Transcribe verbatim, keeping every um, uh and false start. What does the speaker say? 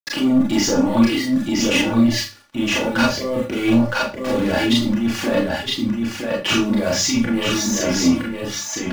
Skin is a moist, is a moist, is a couple pain, couple of the H D B flat, H D B flat through the C P S, C P S.